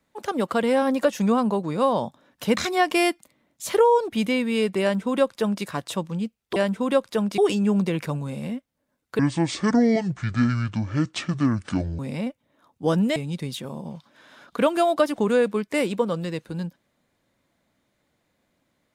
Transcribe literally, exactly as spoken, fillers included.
탑 역할을 해야 하니까 중요한 거고요. 만약에 새로운 비대위에 대한 효력정지 가처분이 대한 효력정지 인용될 경우에 그래서 새로운 비대위도 해체될 경우에 원내행이 되죠. 그런 경우까지 고려해 볼 때 이번 원내대표는